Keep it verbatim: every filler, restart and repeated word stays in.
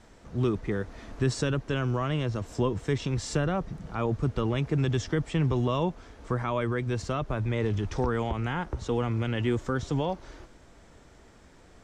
loop here. This setup that I'm running is a float fishing setup. I will put the link in the description below for how I rig this up. I've made a tutorial on that. So what I'm going to do first of all,